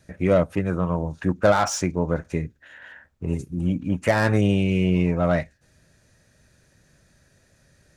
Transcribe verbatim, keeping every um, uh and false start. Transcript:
Io alla fine sono più classico perché eh, i, i cani, vabbè,